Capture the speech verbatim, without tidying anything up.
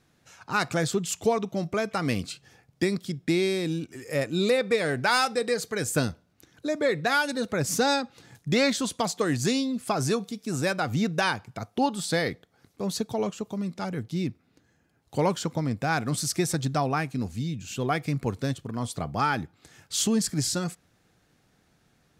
Ah, Clécio, eu discordo completamente. Tem que ter é, liberdade de expressão. Liberdade de expressão, deixa os pastorzinhos fazer o que quiser da vida, que tá tudo certo. Então você coloca o seu comentário aqui. Coloque o seu comentário. Não se esqueça de dar o like no vídeo. Seu like é importante para o nosso trabalho. Sua inscrição é